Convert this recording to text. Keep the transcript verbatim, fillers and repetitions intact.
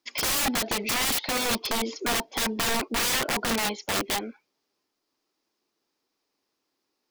It's clear that the Jewish communities must have been well organized by then.